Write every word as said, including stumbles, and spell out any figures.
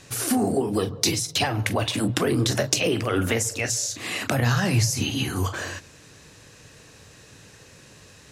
Fool will discount what you bring to the table, Viscus. But I see you